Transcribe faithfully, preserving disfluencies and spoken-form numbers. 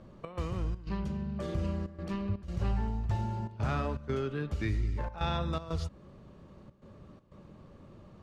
How could it be I lost